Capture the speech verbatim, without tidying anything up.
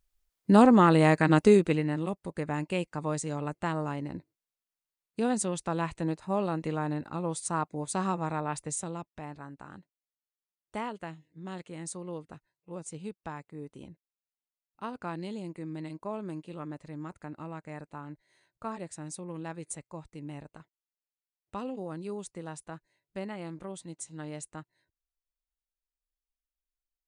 Normaaliaikana tyypillinen loppukevään keikka voisi olla tällainen. Joensuusta lähtenyt hollantilainen alus saapuu sahavaralastissa Lappeenrantaan. Täältä, Mälkien sululta, luotsi hyppää kyytiin. Alkaa neljänkymmenenkolmen kilometrin matkan alakertaan, kahdeksan sulun lävitse kohti merta. Paluu on Juustilasta, Venäjän Brusnitsinojesta,